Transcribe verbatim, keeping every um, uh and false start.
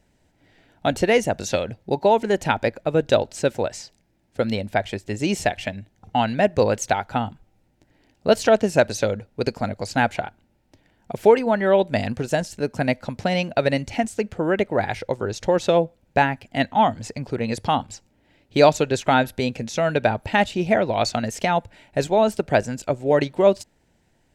On today's episode, we'll go over the topic of adult syphilis from the infectious disease section on med bullets dot com. Let's start this episode with a clinical snapshot. A forty-one-year-old man presents to the clinic complaining of an intensely pruritic rash over his torso, back, and arms, including his palms. He also describes being concerned about patchy hair loss on his scalp, as well as the presence of warty growths.